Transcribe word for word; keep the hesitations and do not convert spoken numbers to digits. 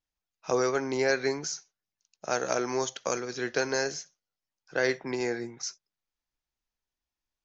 However, near rings are almost always written as right near rings.